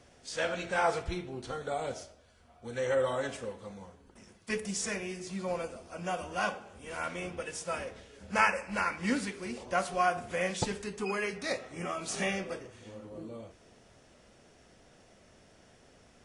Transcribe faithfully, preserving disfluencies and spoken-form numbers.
seventy thousand people turned to us when they heard our intro come on. fifty Cent is he's on a, another level, you know what I mean? But it's like not not musically. That's why the fans shifted to where they did. You know what I'm saying? But